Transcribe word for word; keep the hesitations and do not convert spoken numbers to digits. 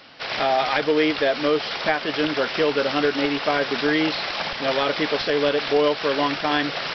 Uh, I believe that most pathogens are killed at one hundred eighty-five degrees. You know, a lot of people say let it boil for a long time.